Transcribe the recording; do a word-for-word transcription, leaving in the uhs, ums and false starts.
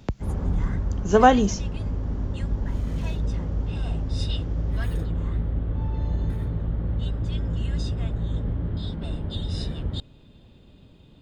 завались